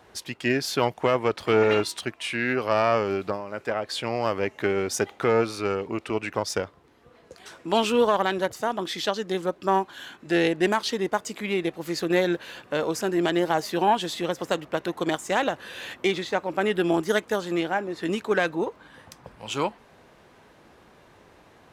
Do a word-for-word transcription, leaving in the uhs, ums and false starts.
Expliquer ce en quoi votre structure a, heu, dans l'interaction avec, heu, cette cause, heu, autour du cancer. Bonjour, Orlane Jatfa, donc je suis chargée de développement de, des marchés des particuliers et des professionnels euh, au sein d'Emanera Assurance. Je suis responsable du plateau commercial et je suis accompagnée de mon directeur général, M. Nicolas Go. Bonjour.